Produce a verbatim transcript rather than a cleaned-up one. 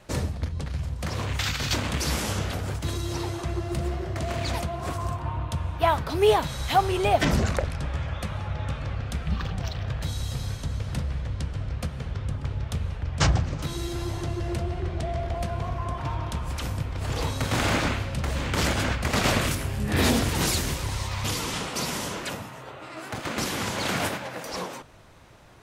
Yeah, come here. Help me lift.